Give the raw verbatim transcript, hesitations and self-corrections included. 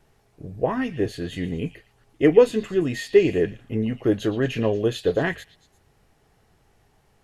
Why this is unique, it wasn't really stated in Euclid's original list of axes.